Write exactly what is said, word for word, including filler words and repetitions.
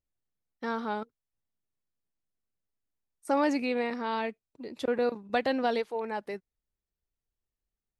हाँ हाँ, समझ गई मैं, हाँ। छोटे बटन वाले फोन आते।